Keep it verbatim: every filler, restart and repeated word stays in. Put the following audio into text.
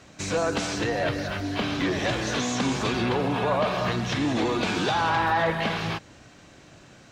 Success, you had a supernova and you were like